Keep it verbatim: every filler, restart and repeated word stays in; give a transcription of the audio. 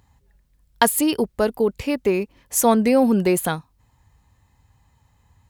ਅਸੀਂ ਉੱਪਰ ਕੋਠੇ ਤੇ ਸੌਂਦਿਓ ਹੁੰਦੇ ਸਾਂ.